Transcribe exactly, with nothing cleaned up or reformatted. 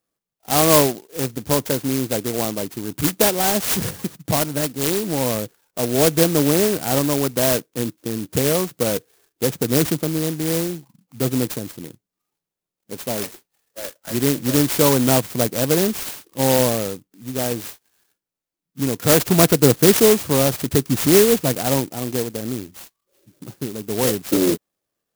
I don't know if the protest means like they want like to repeat that last part of that game or award them the win. I don't know what that in, entails, but the explanation from the N B A doesn't make sense to me. It's like you didn't you didn't show enough like evidence, or you guys, you know, curse too much at the officials for us to take you serious. Like I don't I don't get what that means. Like the words.